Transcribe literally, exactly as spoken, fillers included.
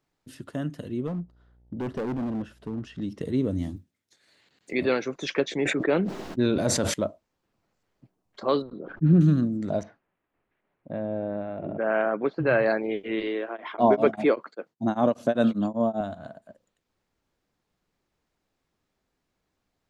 في كان تقريبا دول تقريبا انا ما شفتهمش ليه تقريبا يعني. ايه ده، ما شفتش كاتش مي فيو كان؟ للاسف لا. بتهزر. للاسف. آه ده بص ده يعني اه هيحببك اه فيه اكتر. انا اعرف فعلا ان هو